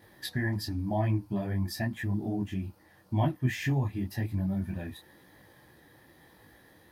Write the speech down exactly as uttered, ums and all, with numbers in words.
experiencing a mind-blowing sensual orgy, Mike was sure he had taken an overdose.